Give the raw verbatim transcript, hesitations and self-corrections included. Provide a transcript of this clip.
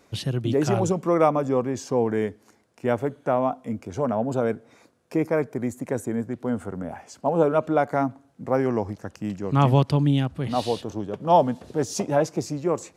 cervical. Ya hicimos un programa, Jordi, sobre qué afectaba en qué zona. Vamos a ver qué características tiene este tipo de enfermedades. Vamos a ver una placa radiológica aquí, Jordi. Una foto mía, pues. Una foto suya. No, pues sí, sabes que sí, Jordi.